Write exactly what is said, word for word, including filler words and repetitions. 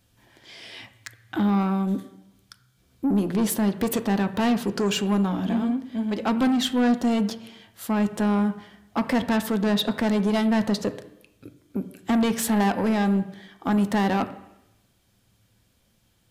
A, még vissza egy picit erre a pályafutós vonalra, uh-huh, uh-huh. hogy abban is volt egy fajta, akár párfordulás, akár egy irányváltás, tehát emlékszel-e olyan Anitára,